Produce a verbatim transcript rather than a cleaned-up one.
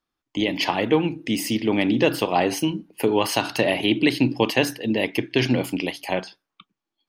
Die Entscheidung, die Siedlungen niederzureißen, verursachte erheblichen Protest in der ägyptischen Öffentlichkeit.